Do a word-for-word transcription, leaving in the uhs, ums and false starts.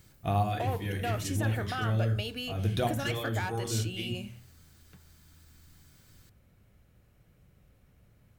Uh, oh, if you, no, if she's not her mom, trailer, but maybe, because uh, then I forgot that she...